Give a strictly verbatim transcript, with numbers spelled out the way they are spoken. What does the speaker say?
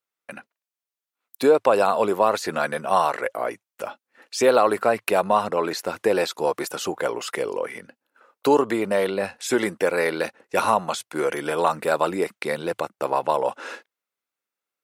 Työpaja oli varsinainen aarreaitta. Siellä oli kaikkea mahdollista teleskoopista sukelluskelloihin. Turbiineille, sylintereille ja hammaspyörille lankeava liekkeen lepattava valo